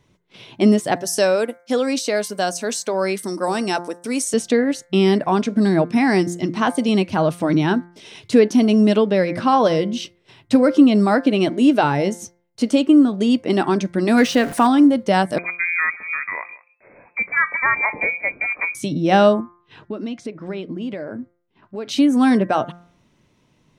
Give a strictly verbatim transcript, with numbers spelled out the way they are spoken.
In this episode, Hillary shares with us her story from growing up with three sisters and entrepreneurial parents in Pasadena, California, to attending Middlebury College, to working in marketing at Levi's, to taking the leap into entrepreneurship following the death of C E O, what makes a great leader, what she's learned about